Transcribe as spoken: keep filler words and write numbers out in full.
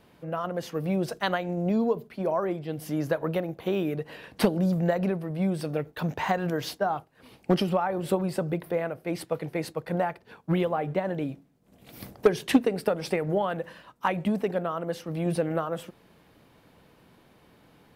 anonymous reviews, and I knew of P R agencies that were getting paid to leave negative reviews of their competitor stuff, which is why I was always a big fan of Facebook and Facebook Connect, Real Identity. There's two things to understand. One, I do think anonymous reviews and anonymous